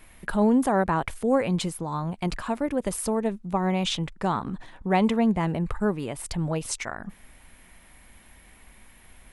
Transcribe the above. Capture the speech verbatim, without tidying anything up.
Cones are about four inches long and covered with a sort of varnish and gum, rendering them impervious to moisture.